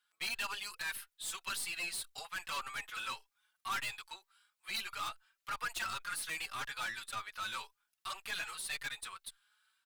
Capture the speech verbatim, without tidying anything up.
B W F super series open టోర్నమెంట్లలో ఆడేందుకు వీలుగా ప్రపంచ అగ్రశ్రేణి ఆటగాళ్లు జాబితాలో అంకెలను సేకరించవచ్చు.